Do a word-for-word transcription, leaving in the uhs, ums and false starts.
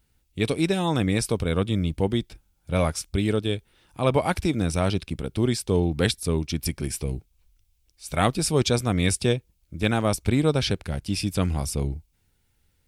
Je to ideálne miesto pre rodinný pobyt, relax v prírode alebo aktívne zážitky pre turistov, bežcov či cyklistov. Strávte svoj čas na mieste, kde na vás príroda šepká tisícom hlasov.